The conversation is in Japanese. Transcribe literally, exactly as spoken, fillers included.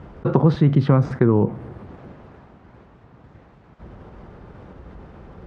ちょっと欲しい気しますけど、